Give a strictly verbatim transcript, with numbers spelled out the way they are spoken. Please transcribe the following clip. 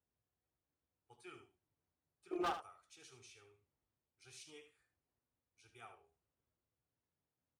Po tylu, tylu latach cieszę się, że śnieg, że biało.